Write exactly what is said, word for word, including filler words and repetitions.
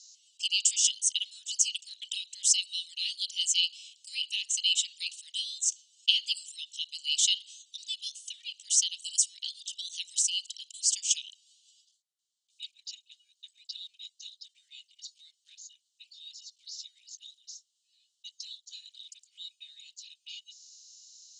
Pediatricians and emergency department doctors say while Rhode Island has a great vaccination rate for adults and the overall population, only about thirty percent of those who are eligible have received a booster shot. In particular, the predominant Delta variant is more aggressive and causes more serious illness. The Delta and Omicron variants have made the